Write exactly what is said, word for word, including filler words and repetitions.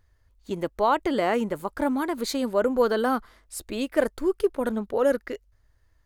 இந்த பாட்டுல இந்த வக்ரமான விஷயம் வரும்போதெல்லாம் ஸ்பீக்கர தூக்கி போடணும் போல இருக்கு.